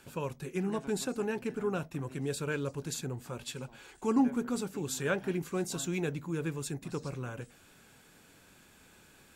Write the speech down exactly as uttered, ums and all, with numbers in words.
forte e non ho pensato neanche per un attimo che mia sorella potesse non farcela. Qualunque cosa fosse, anche l'influenza suina di cui avevo sentito parlare.